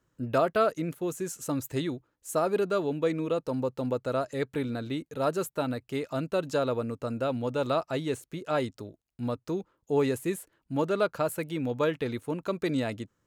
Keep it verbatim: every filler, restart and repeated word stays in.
ಟಾಟಾ ಇನ್ಫೋಸಿಸ್ ಸಂಸ್ಥೆಯು ಸಾವಿರದ ಒಂಬೈನೂರ ತೊಂಬತ್ತೊಂಬತ್ತರ ಏಪ್ರಿಲ್ನಲ್ಲಿ ರಾಜಸ್ಥಾನಕ್ಕೆ ಅಂತರ್ಜಾಲವನ್ನು ತಂದ ಮೊದಲ ಐಎಸ್ಪಿ ಆಯಿತು ಮತ್ತು ಓಯಸಿಸ್ ಮೊದಲ ಖಾಸಗಿ ಮೊಬೈಲ್ ಟೆಲಿಫೋನ್ ಕಂಪನಿಯಾಗಿತ್ತು.